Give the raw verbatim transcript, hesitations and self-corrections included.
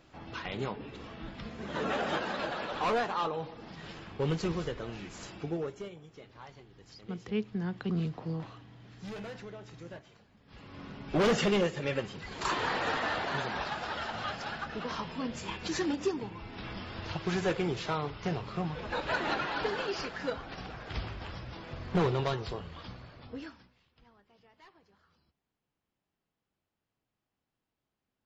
排尿不多。All right， 阿龙，我们最后再等你一次。不过我建议你检查一下你的前列腺。Смотреть на каникулах。野蛮酋长请求暂停。我的前列腺才没问题。有个好不问起来，就说没见过我。他不是在给你上电脑课吗？历史课。那我能帮你做什么？不用，让我在这儿待会儿就好。